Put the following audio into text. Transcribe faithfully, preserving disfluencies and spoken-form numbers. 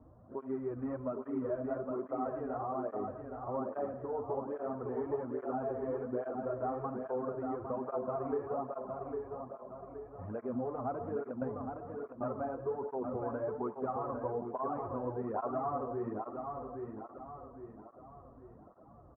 मुझे ये नेमत दी है, अगर कोई ताज रहा है और कहीं दो सौ दिरहम ले ले, मिलाए गए बैल का दामन छोड़ दिए, सौदा कर लेगा कर लेगा लेकिन मौला हर चीज नहीं, पर मैं दो सौ छोड़े, कोई चार सौ पाँच सौ दे, हजार दे हजार दे हजार दे